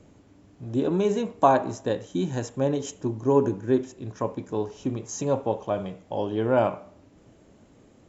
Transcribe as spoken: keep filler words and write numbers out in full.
the amazing part is that he has managed to grow the grapes in tropical humid Singapore climate all year round